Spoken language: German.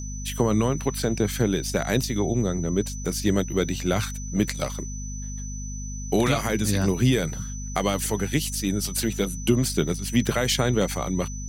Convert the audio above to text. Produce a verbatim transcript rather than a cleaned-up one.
neunzig Komma neun Prozent der Fälle ist der einzige Umgang damit, dass jemand über dich lacht, mitlachen. Oder ja, halt es ja. ignorieren. Aber vor Gericht ziehen ist so ziemlich das Dümmste. Das ist wie drei Scheinwerfer anmachen.